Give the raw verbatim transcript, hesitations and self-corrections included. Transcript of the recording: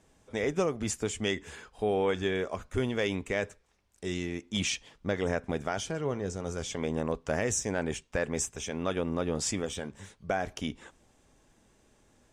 Egy dolog biztos még, hogy a könyveinket is meg lehet majd vásárolni ezen az eseményen ott a helyszínen, és természetesen nagyon-nagyon szívesen bárki